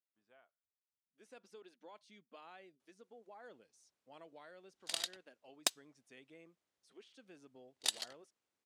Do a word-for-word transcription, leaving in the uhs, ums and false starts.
This episode is brought to you by Visible Wireless. Want a wireless provider that always brings its A game? Switch to Visible, the wireless